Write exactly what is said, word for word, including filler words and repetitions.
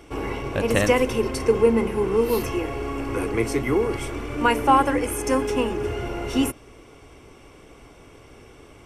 A it tent. is dedicated to the women who ruled here. That makes it yours. My father is still king. He's